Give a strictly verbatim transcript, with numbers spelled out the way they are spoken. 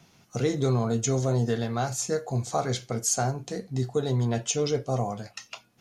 Ridono le giovani dell'Emazia con fare sprezzante di quelle minacciose parole.